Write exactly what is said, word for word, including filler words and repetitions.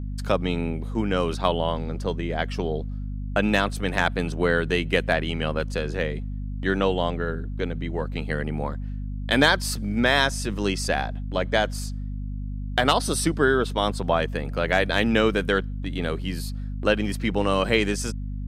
It's coming who knows how long until the actual announcement happens where they get that email that says, hey, you're no longer going to be working here anymore. And that's massively sad. Like, that's, and also super irresponsible, I think. Like, I, I know that they're, you know, he's letting these people know, hey, this is